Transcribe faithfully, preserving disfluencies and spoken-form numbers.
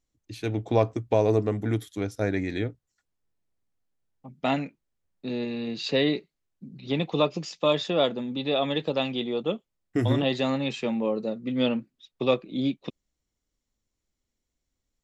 İşte bu kulaklık bağlanamayan Bluetooth vesaire geliyor. Ben e, şey yeni kulaklık siparişi verdim. Biri Amerika'dan geliyordu. Hı Onun hı. heyecanını yaşıyorum bu arada. Bilmiyorum. Kulak iyi